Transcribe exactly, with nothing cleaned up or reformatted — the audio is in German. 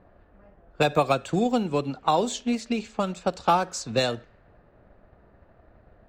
Reparaturen wurden ausschließlich von Vertragswerken